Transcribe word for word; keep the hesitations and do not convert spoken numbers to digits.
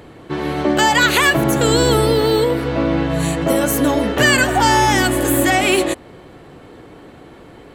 But I have to. There's no better